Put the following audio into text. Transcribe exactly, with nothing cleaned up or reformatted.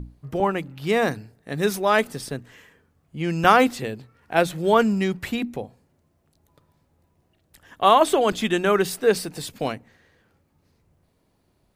born again in His likeness and united as one new people. I also want you to notice this at this point.